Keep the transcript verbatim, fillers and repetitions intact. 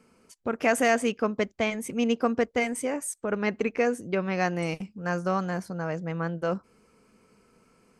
Porque hace así competencia, mini competencias por métricas. Yo me gané unas donas, una vez me mandó.